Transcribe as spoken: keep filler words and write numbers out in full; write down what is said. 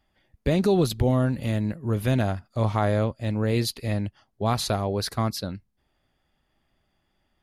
Bengal was born in Ravenna, Ohio, and raised in Wausau, Wisconsin.